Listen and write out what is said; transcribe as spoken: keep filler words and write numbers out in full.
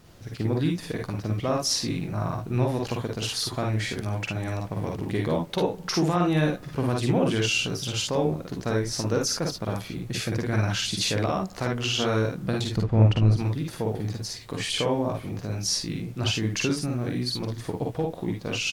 takiej modlitwie, kontemplacji, na nowo trochę też wsłuchaniu się w nauczania Jana Pawła drugiego. To czuwanie prowadzi młodzież zresztą tutaj sądecka z parafii Świętego Jana Chrzciciela, także będzie to połączone z modlitwą w intencji Kościoła, w intencji naszej ojczyzny, no i z modlitwą o pokój też